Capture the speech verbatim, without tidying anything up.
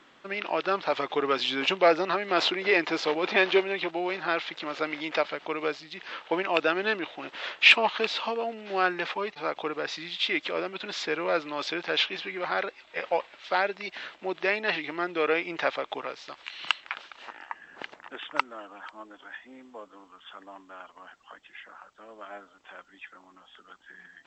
این آدم تفکر بسیجی داره، چون بعضا همین مسئولین یه انتصاباتی انجام میدن که بابا این حرفی که مثلا میگه این تفکر بسیجی، خب این آدمه نمیخونه. شاخص ها و اون مؤلفه های تفکر بسیجی چیه؟ که آدم بتونه سره از ناصره تشخیص بگیره و هر فردی مدعی نشه که من دارای این تفکر هستم. بسم الله الرحمن الرحیم. با درود و سلام به ارواح خاک شهدا و عرض تبریک به مناسبت